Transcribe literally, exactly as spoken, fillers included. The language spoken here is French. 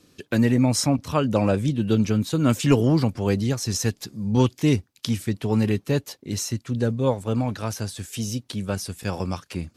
un élément central dans la vie de Don Johnson, un fil rouge, on pourrait dire, c'est cette beauté qui fait tourner les têtes. Et c'est tout d'abord vraiment grâce à ce physique qu'il va se faire remarquer.